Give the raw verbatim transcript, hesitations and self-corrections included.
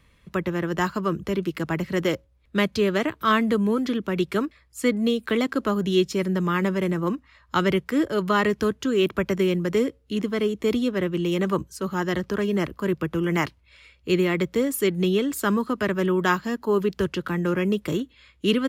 பட்டு வருவதாகவும் தெரிவிக்கப்படுகிறது. மற்றவர் ஆண்டு மூன்றில் படிக்கும் சிட்னி கிழக்கு பகுதியைச் சேர்ந்த மாணவர் எனவும் அவருக்கு எவ்வாறு தொற்று ஏற்பட்டது என்பது இதுவரை தெரியவரவில்லை எனவும் சுகாதாரத்துறையினர் குறிப்பிட்டுள்ளனர். இதையடுத்து சிட்னியில் சமூக பரவலூடாக கோவிட் தொற்று கண்டோர் எண்ணிக்கை இருபத்தி